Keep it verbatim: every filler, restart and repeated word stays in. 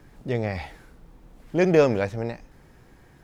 ยังไงเรื่องเดิมอยู่แล้วใช่ไหมเนี่ย